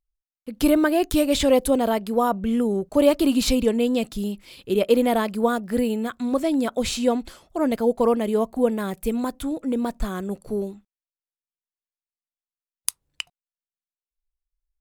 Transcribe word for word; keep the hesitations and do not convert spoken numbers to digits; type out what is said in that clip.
Kĩrĩma gĩkĩ gĩcoretwo na rangi wa blue kũrĩa kĩrigicĩirio nĩ nyeki ĩrĩa ĩrĩ na rangi wa green. Mũthenya ũcio ũroneka gũkorwo na riũa kuona atĩ matu nĩ matanũku.